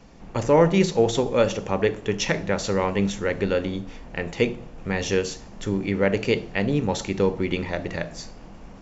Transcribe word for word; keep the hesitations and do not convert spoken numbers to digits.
Authorities also urged the public to check their surroundings regularly and take measures to eradicate any mosquito breeding habitats